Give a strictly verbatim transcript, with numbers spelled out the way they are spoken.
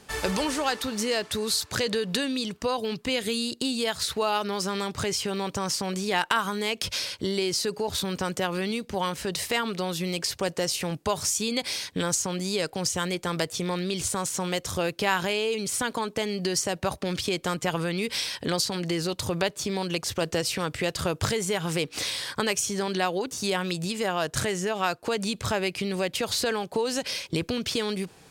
Bonjour à toutes et à tous. Près de deux mille porcs ont péri hier soir dans un impressionnant incendie à Arnec. Les secours sont intervenus pour un feu de ferme dans une exploitation porcine. L'incendie concernait un bâtiment de mille cinq cents mètres carrés. Une cinquantaine de sapeurs-pompiers est intervenue. L'ensemble des autres bâtiments de l'exploitation a pu être préservé. Un accident de la route hier midi vers treize heures à Quadipre avec une voiture seule en cause. Les pompiers ont dû